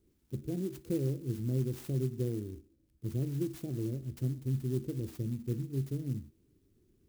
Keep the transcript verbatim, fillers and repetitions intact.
The planet's core is made of solid gold, but every traveller attempting to recover some didn't return.